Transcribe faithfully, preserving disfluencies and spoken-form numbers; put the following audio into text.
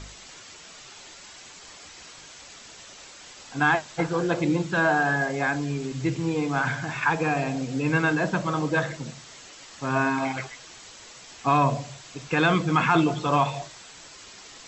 انا عايز اقول لك ان انت يعني اديتني مع حاجه، يعني لان انا للاسف انا مدخن. ف اه الكلام في محله بصراحه.